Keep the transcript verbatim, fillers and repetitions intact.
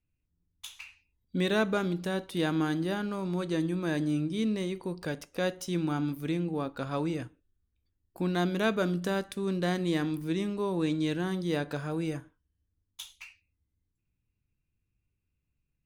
Miraba mitatu ya manjano, moja nyuma ya nyingine, iko katikati mwa mviringo wa kahawia. Kuna miraba mitatu ndani ya mviringo wenye rangi ya kahawia.